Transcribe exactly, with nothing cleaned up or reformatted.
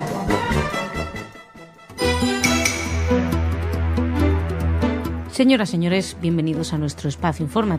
Señoras, señores, bienvenidos a nuestro espacio informativo